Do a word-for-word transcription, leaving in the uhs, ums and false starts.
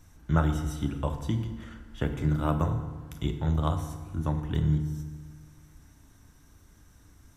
Marie-Cécile Ortig, Jacqueline Rabin et Andras Lampleny.